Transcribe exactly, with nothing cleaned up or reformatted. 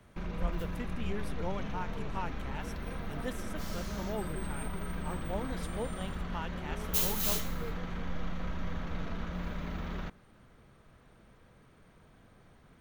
From the fifty Years Ago in Hockey podcast, and this is a clip from Overtime, our bonus full-length podcast that goes out